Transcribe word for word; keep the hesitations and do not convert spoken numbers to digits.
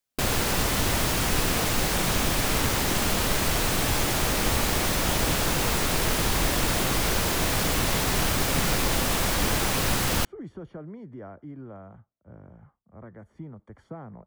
Sui social media il eh, ragazzino texano